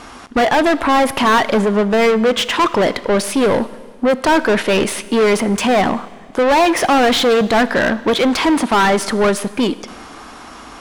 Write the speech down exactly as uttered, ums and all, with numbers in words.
My other prize cat is of a very rich chocolate or seal, with darker face, ears, and tail. The legs are a shade darker, which intensifies towards the feet.